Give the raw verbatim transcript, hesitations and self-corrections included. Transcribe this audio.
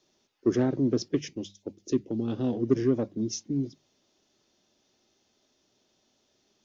Požární bezpečnost v obci pomáhá udržovat místní